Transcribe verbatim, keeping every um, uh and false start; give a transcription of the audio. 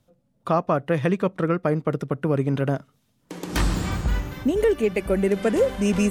காப்பாற்ற ஹெலிகாப்டர்கள் பயன்படுத்தப்பட்டு வருகின்றன. நீங்கள் கேட்டுக்கொண்டிருப்பது பிபிசி